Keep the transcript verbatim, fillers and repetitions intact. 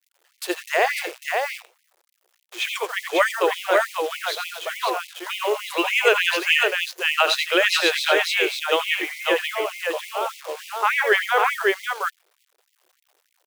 today, today, recuerdo, recuerdo una canción, líderes de las iglesias allí donde vivía yo. I remember, remember